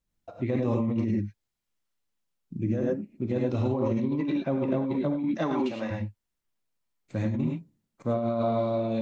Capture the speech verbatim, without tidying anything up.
بجد هو جميل جدا. بجد بجد هو جميل أوي أوي أوي أوي كمان. فاهمني؟ ف